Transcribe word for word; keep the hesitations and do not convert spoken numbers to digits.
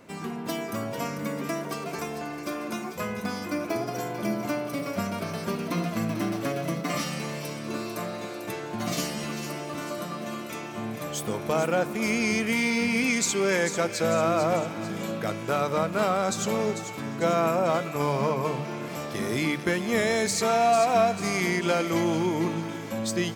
Στο παραθύρι σου έκατσα, καντάδανα σου κάνω και οι παινιές αντιλαλούν στη